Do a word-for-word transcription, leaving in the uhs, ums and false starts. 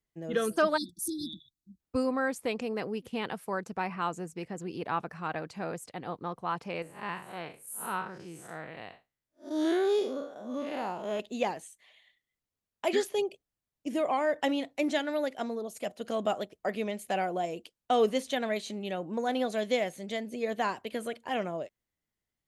You don't. So like boomers thinking that we can't afford to buy houses because we eat avocado toast and oat milk lattes. Yes. I just think there are, I mean, in general, like I'm a little skeptical about like arguments that are like, oh, this generation, you know, millennials are this and Gen Z are that, because like, I don't know.